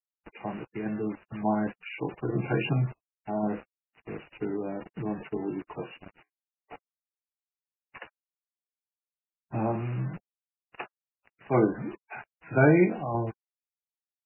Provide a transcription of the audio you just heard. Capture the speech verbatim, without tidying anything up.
time at the end of my short presentation uh, just to uh, run through all your questions. Um, so today I'll